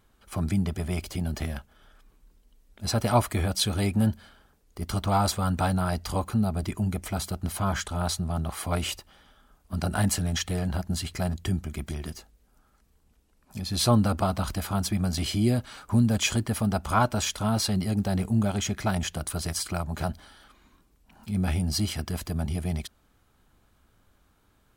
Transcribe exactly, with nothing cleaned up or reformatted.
vom Winde bewegt hin und her. Es hatte aufgehört zu regnen, die Trottoirs waren beinahe trocken, aber die ungepflasterten Fahrstraßen waren noch feucht, und an einzelnen Stellen hatten sich kleine Tümpel gebildet. Es ist sonderbar, dachte Franz, wie man sich hier, hundert Schritte von der Praterstraße, in irgendeine ungarische Kleinstadt versetzt glauben kann. Immerhin sicher dürfte man hier wenigstens.